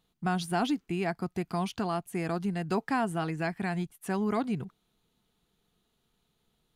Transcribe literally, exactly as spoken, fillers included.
máš zažitý, ako tie konštelácie rodinné dokázali zachrániť celú rodinu.